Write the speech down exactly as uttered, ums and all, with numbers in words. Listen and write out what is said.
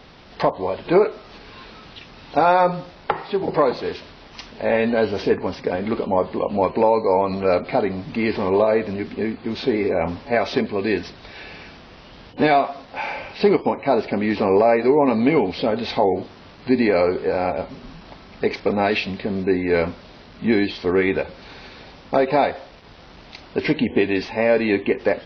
proper way to do it. Um, simple process. And as I said, once again, look at my, my blog on uh, cutting gears on a lathe, and you, you, you'll see um, how simple it is. Now, single point cutters can be used on a lathe or on a mill, so this whole video uh, explanation can be uh, used for either. Okay, the tricky bit is how do you get that